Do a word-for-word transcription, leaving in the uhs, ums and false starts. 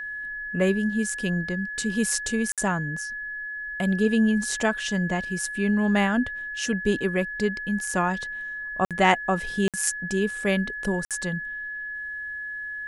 leaving his kingdom to his two sons, and giving instruction that his funeral mound should be erected in sight of that of his dear friend Thorsten.